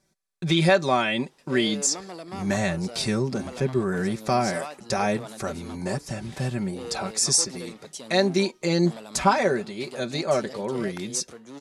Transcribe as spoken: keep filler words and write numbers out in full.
The headline reads, "Man killed in February fire, died from methamphetamine toxicity." And the entirety of the article reads,